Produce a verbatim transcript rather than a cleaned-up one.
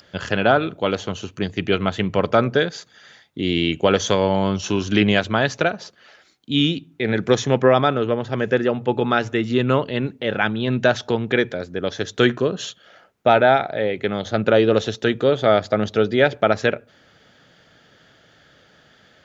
en general, cuáles son sus principios más importantes y cuáles son sus líneas maestras. Y en el próximo programa nos vamos a meter ya un poco más de lleno en herramientas concretas de los estoicos para eh, que nos han traído los estoicos hasta nuestros días para ser